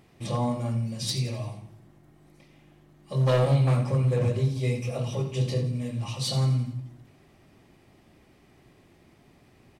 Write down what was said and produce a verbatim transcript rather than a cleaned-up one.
سلطانا نصيرا. اللهم كن لوليك الحجة بن الحسن